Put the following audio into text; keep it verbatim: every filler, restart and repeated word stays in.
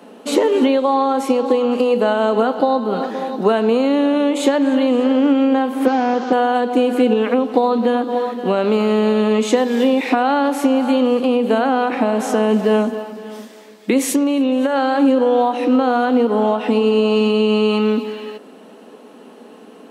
شر غاسق إذا وقب ومن شر النفاثات في العقد ومن شر حاسد إذا حسد. بسم الله الرحمن الرحيم.